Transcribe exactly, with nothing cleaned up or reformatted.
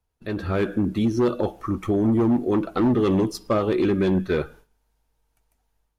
Enthalten diese auch Plutonium und andere nutzbare Elemente.